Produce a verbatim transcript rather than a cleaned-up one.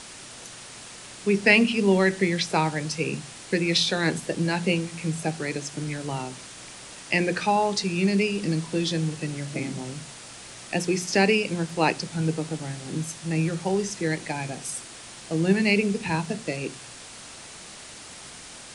We thank you, Lord, for your sovereignty, for the assurance that nothing can separate us from your love, and the call to unity and inclusion within your family. As we study and reflect upon the book of Romans, may your Holy Spirit guide us, illuminating the path of faith